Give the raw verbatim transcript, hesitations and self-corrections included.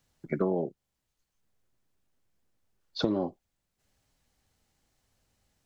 だけど、その、